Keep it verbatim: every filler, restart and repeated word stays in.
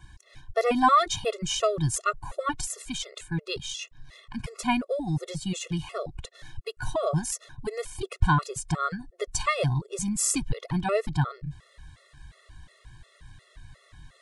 but a large head and shoulders are quite sufficient for a dish, and contain all that is usually helped, because when the thick part is done, the tail is insipid and overdone.